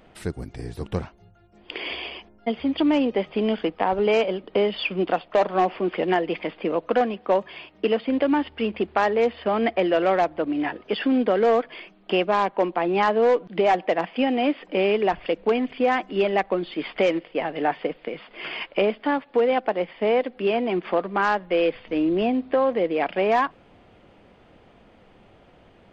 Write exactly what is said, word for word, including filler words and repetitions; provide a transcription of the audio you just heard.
frecuentes, doctora? El síndrome de intestino irritable es un trastorno funcional digestivo crónico y los síntomas principales son el dolor abdominal. Es un dolor que va acompañado de alteraciones en la frecuencia y en la consistencia de las heces. Esta puede aparecer bien en forma de estreñimiento, de diarrea